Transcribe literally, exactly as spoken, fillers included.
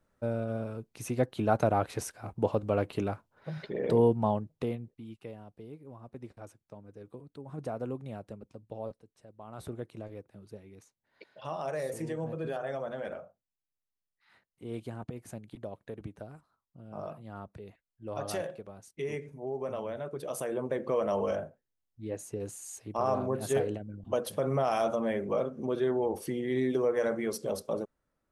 किसी का किला था, राक्षस का बहुत बड़ा किला। ओके। तो माउंटेन पीक है यहाँ पे एक, वहाँ पे दिखा सकता हूँ मैं तेरे को। तो वहाँ ज़्यादा लोग नहीं आते, मतलब बहुत अच्छा है, बाणासुर का किला कहते हैं उसे, आई गेस। हाँ, अरे ऐसी सो जगहों मैं पे तो तेरे जाने को, का मन है मेरा। एक यहाँ पे एक सन की डॉक्टर भी था, अ, हाँ। यहाँ पे लोहा अच्छा, घाट के पास तो। एक वो बना हुआ है हम्म। ना, कुछ असाइलम टाइप का बना हुआ है। यस यस, सही हाँ, पकड़ा आपने, मुझे असाइलम है वहाँ पे। बचपन में आया था मैं एक बार, मुझे वो फील्ड वगैरह भी उसके आसपास है।